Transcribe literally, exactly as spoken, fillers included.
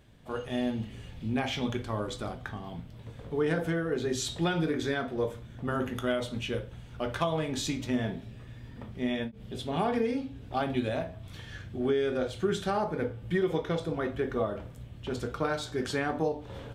and national guitars dot com. What we have here is a splendid example of American craftsmanship, a Colling C ten. And it's mahogany, I knew that, with a spruce top and a beautiful custom white pickguard. Just a classic example